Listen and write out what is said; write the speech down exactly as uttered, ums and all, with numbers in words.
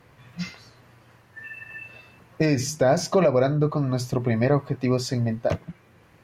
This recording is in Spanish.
Estás colaborando con nuestro primer objetivo segmental.